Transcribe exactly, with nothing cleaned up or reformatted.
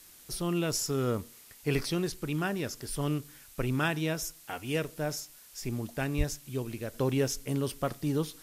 Son las uh, elecciones primarias, que son primarias, abiertas, simultáneas y obligatorias en los partidos